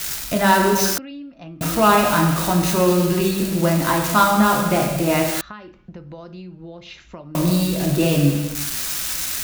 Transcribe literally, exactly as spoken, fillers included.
And I would scream and cry uncontrollably when I found out that they had hid the body wash from me again.